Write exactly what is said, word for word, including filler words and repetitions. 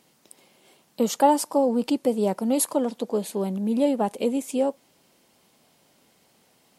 Euskarazko Wikipediak noizko lortuko zuen milioi bat edizio?